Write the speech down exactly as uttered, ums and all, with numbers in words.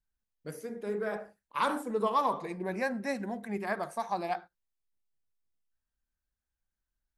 بس انت يبقى عارف ان ده غلط، لان مليان دهن ممكن يتعبك، صح ولا لا؟